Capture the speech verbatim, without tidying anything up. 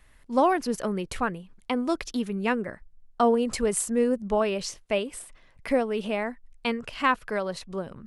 Lawrence was only twenty, and looked even younger, owing to his smooth, boyish face, curly hair, and half-girlish bloom.